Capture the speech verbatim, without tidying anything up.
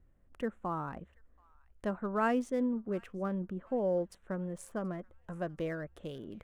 Chapter five. The horizon which one beholds from the summit of a barricade.